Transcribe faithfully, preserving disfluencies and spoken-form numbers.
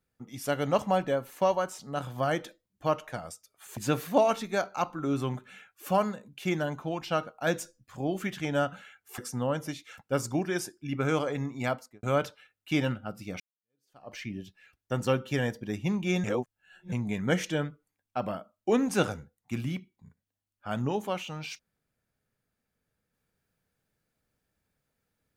Und ich sage nochmal, der Vorwärts nach Weit Podcast. Die sofortige Ablösung von Kenan Kocak als Profitrainer sechsundneunzig. Das Gute ist, liebe HörerInnen, ihr habt es gehört, Kenan hat sich ja verabschiedet. Dann soll Kenan jetzt bitte hingehen, der hingehen möchte. Aber unseren geliebten hannoverschen